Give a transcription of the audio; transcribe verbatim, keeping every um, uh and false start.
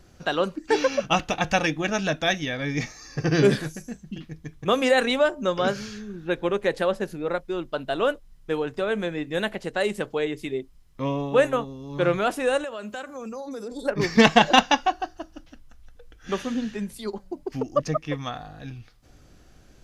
pantalón. Hasta, hasta recuerdas la talla. No, miré arriba, nomás recuerdo que la chava se subió rápido el pantalón, me volteó a ver, me dio una cachetada y se fue. Y así de, oh. Bueno, ¿pero me vas a ayudar a levantarme o no? Me duele la rodilla. No fue mi intención. Pucha, qué mal.